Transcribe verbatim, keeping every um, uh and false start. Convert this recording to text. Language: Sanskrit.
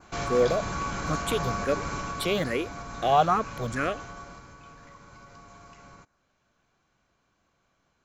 कोड, कोच्चिदुर्गम, चेरै, आलाप्पुझा